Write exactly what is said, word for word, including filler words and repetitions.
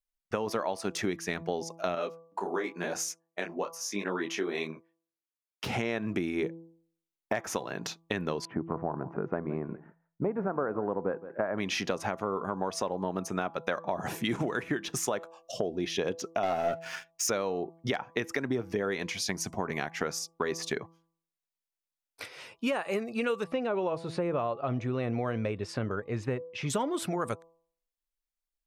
those are also two examples of greatness and what scenery chewing can be excellent in those two performances. I mean, May December is a little bit, I mean, she does have her, her more subtle moments in that, but there are a few where you're just like, holy shit. Uh, so yeah, it's going to be a very interesting supporting actress race too. Yeah, and you know, the thing I will also say about um, Julianne Moore in May December is that she's almost more of a